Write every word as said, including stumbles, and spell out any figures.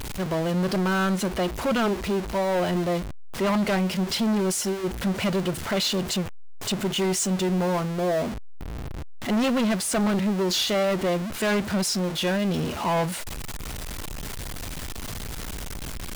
in the demands that they put on people and the, the ongoing continuous competitive pressure to, to produce and do more and more. And here we have someone who will share their very personal journey of